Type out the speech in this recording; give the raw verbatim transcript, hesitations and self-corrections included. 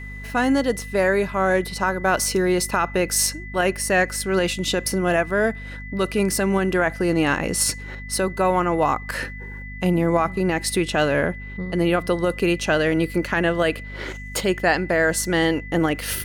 I find that it's very hard to talk about serious topics like sex, relationships, and whatever, looking someone directly in the eyes. So go on a walk and you're walking next to each other, and then you don't have to look at each other, and you can kind of like take that embarrassment and like